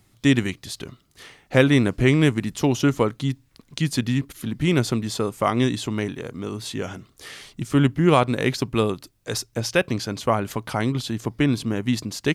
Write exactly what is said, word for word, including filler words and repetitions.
Det er det vigtigste. Halvdelen af pengene vil de to søfolk give, give til de filippiner, som de sad fanget i Somalia med, siger han. Ifølge byretten er Ekstra Bladet erstatningsansvarlig for krænkelse i forbindelse med avisens